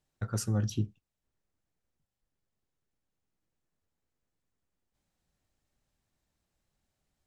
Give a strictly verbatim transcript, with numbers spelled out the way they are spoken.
alakası var ki?